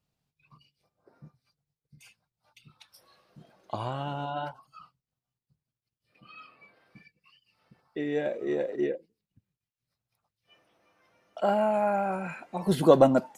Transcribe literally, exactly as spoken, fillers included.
Ah, iya iya iya. Ah, aku suka banget.